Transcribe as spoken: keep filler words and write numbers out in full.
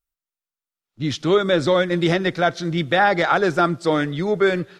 Die Ströme sollen in die Hände klatschen, die Berge allesamt sollen jubeln